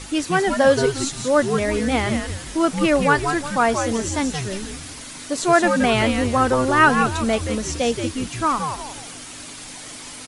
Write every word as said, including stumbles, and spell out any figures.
He is one of those extraordinary men who appear once or twice in a century, the sort of man who won't allow you to make a mistake if you try.